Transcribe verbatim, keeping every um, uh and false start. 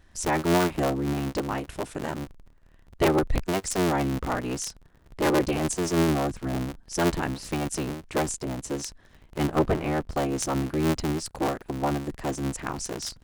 Sagamore Hill remained delightful for them. There were picnics and riding parties. There were dances in the North Room, sometimes fancy dress dances, and open-air plays on the green tennis court of one of the cousins' houses.